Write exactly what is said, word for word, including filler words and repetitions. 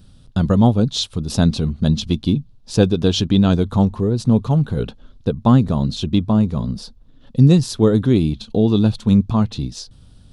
Abramovich, for the Center Mensheviki, said that there should be neither conquerors nor conquered, that bygones should be bygones. In this were agreed all the left-wing parties.